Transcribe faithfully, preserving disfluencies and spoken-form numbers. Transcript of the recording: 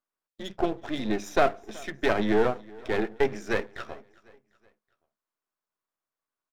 y compris les sapes supérieurs qu'elle exècre.